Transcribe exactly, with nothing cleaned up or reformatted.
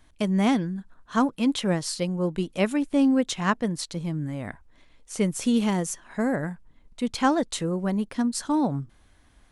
And then, how interesting will be everything which happens to him there, since he has her to tell it to when he comes home.